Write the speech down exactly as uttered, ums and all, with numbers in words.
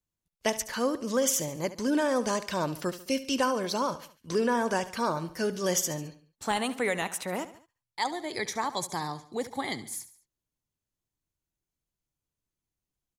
That's code LISTEN at Blue Nile dot com for fifty dollars off. Blue Nile dot com, code LISTEN. Planning for your next trip? Elevate your travel style with Quince.